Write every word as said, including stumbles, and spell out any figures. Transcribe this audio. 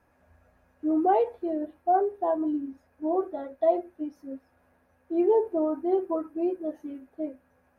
You might hear fun families more than typefaces, even though they would mean the same thing.